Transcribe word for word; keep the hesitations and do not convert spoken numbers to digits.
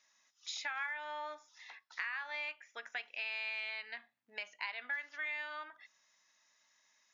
Charles, Alex, looks like in Miss Edinburgh's room.